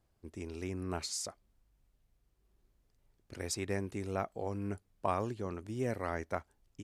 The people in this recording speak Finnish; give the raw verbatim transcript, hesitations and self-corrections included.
linnassa. Presidentillä on paljon vieraita